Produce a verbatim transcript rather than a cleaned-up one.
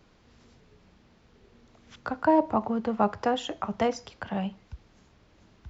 какая погода в акташе алтайский край